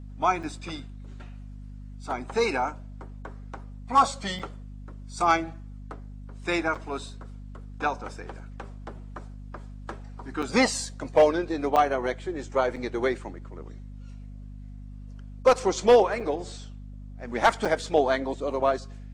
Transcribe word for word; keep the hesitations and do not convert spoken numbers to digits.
minus t sine theta plus t sine theta plus delta theta. Because this component in the y direction is driving it away from equilibrium. But for small angles, and we have to have small angles, otherwise